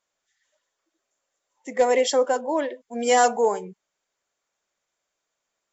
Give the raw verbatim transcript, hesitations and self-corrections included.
Ты говоришь алкоголь, у меня огонь.